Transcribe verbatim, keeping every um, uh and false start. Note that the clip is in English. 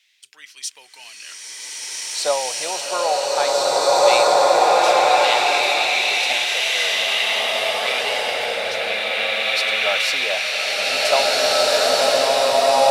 briefly spoke on there. So Hillsborough High School made the Tampa area. Mister Garcia, you tell me